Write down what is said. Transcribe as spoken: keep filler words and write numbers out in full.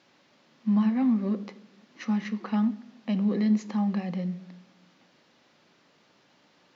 Marang Road Choa Chu Kang and Woodlands Town Garden